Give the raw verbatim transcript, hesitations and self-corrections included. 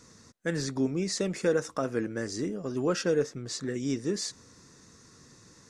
Anezgum-is amek ara tqabel Maziɣ, d wacu ara temmeslay yid-s.